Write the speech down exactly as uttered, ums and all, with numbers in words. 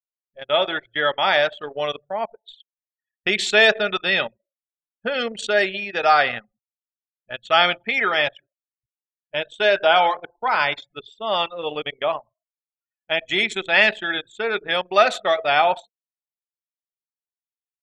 and others Jeremias or one of the prophets. He saith unto them, Whom say ye that I am? And Simon Peter answered, and said, Thou art the Christ, the Son of the living God. And Jesus answered and said unto him, Blessed art thou,